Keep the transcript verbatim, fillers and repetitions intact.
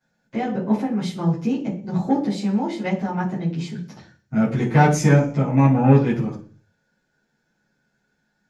באופן משמעותי את נוחות השימוש ואת רמת הנגישות. האפליקציה תרמה מאוד להתרחבות.